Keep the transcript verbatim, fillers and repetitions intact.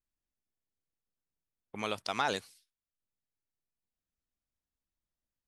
Como los tamales.